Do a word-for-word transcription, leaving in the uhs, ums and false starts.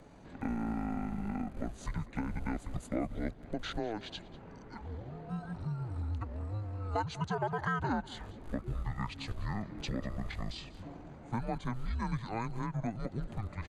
Äh, man viele kleine nervige Fragen hat, man schnarcht. Man nicht miteinander redet. Man ungerecht zu mir und zu anderen Menschen ist. Wenn man Termine nicht einhält oder immer unpünktlich